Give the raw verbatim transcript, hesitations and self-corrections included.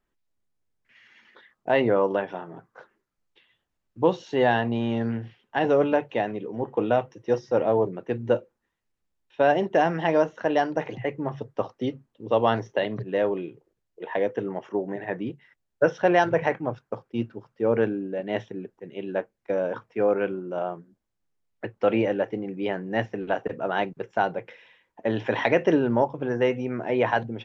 ايوه والله فاهمك. بص يعني، عايز اقول لك يعني الامور كلها بتتيسر اول ما تبدا. فانت اهم حاجه بس خلي عندك الحكمه في التخطيط، وطبعا استعين بالله وال- والحاجات المفروغ منها دي. بس خلي عندك حكمه في التخطيط واختيار الناس اللي بتنقل لك، آه، اختيار ال- الطريقه اللي هتنقل بيها، الناس اللي هتبقى معاك بتساعدك ال- في الحاجات المواقف اللي زي دي. اي حد مش